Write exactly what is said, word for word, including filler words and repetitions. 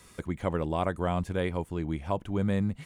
Like we covered a lot of ground today. Hopefully we helped women